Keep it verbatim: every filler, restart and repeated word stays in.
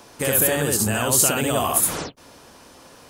F M is now signing off.